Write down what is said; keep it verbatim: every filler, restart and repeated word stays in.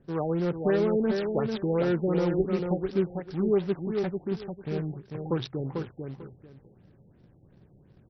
Raleigh, North Carolina, Scottsdale, Arizona, Whitney, Texas, Rio, Victor, Texas, and of course Denver.